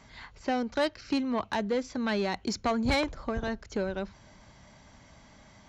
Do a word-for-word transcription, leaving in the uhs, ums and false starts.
саундтрек к фильму одесса моя исполняет хор актеров